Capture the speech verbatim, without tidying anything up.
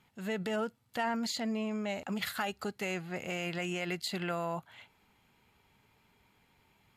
ובאותם שנים עמיחי כותב לילד שלו,